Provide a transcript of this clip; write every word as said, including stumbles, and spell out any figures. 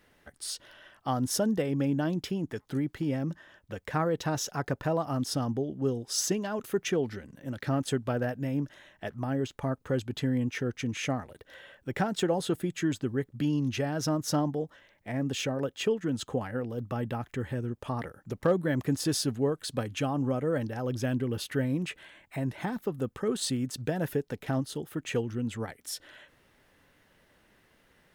On Sunday, May nineteenth at three p.m., the Caritas A Cappella Ensemble will sing out for children in a concert by that name at Myers Park Presbyterian Church in Charlotte. The concert also features the Rick Bean Jazz Ensemble and the Charlotte Children's Choir led by Doctor Heather Potter. The program consists of works by John Rutter and Alexander Lestrange, and half of the proceeds benefit the Council for Children's Rights.